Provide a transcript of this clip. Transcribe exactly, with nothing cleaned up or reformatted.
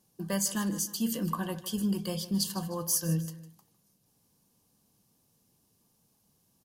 Beslan ist tief im kollektiven Gedächtnis verwurzelt.